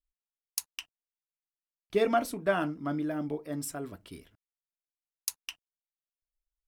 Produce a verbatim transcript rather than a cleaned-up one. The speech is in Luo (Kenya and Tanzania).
Ker mar Sudan ma milambo en Salva Kiir.